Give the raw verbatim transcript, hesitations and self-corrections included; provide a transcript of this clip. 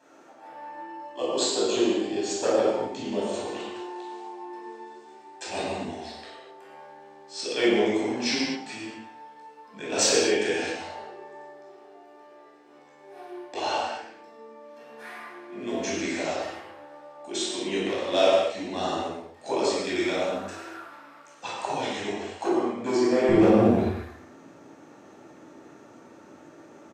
Ma questa gioia è stata continua e forte. Tra non molto saremo ricongiunti nella sede eterna. Padre, non giudicare questo mio parlarti umano, quasi delirante. Accoglilo con un desiderio d'amore.